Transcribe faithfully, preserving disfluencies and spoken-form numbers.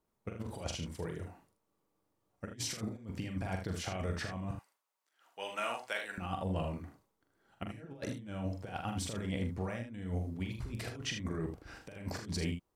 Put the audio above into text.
But I have a question for you. Are you struggling with the impact of childhood trauma? Well, know that you're not alone. I'm here to let you know that I'm starting a brand new weekly coaching group that includes a